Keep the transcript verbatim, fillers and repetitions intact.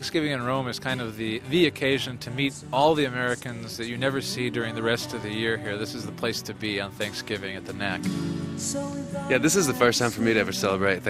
Thanksgiving in Rome is kind of the, the occasion to meet all the Americans that you never see during the rest of the year here. This is the place to be on Thanksgiving at the N A C. Yeah, this is the first time for me to ever celebrate